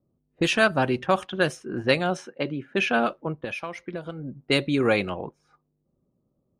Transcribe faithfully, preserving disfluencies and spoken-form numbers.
Fisher war die Tochter des Sängers Eddie Fisher und der Schauspielerin Debbie Reynolds.